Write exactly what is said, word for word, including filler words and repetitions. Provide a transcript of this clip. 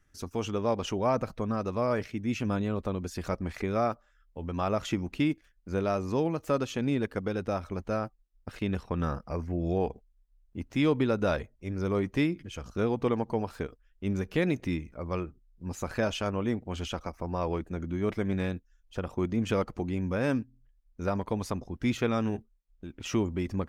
בסופו של דבר, בשורה התחתונה, הדבר היחידי שמעניין אותנו בשיחת מחירה, או במהלך שיווקי, זה לעזור לצד השני לקבל את ההחלטה הכי נכונה, עבורו. איתי או בלעדיי. אם זה לא איתי, לשחרר אותו למקום אחר. אם זה כן איתי, אבל מסכי עשן עולים, כמו ששחף אמר, או התנגדויות למיניהן, שאנחנו יודעים שרק פוגעים בהם, זה המקום הסמכותי שלנו, שוב, בהתמק...